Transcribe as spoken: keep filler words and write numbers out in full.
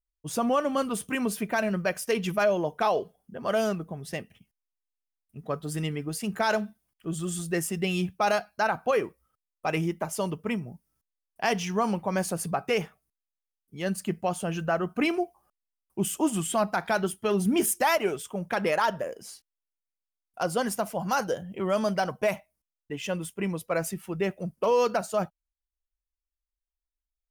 O Samuano manda os primos ficarem no backstage e vai ao local, demorando como sempre. Enquanto os inimigos se encaram, os Usos decidem ir para dar apoio, para a irritação do primo. Edge e Roman começam a se bater, e antes que possam ajudar o primo, os Usos são atacados pelos Mistérios com cadeiradas. A zona está formada e Roman dá no pé, deixando os primos para se fuder com toda a sorte.